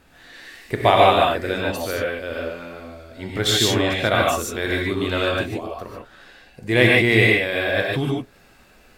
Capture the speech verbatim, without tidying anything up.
che parla anche delle nostre eh, impressioni e speranze per il duemilaventiquattro. Direi che eh, è tutto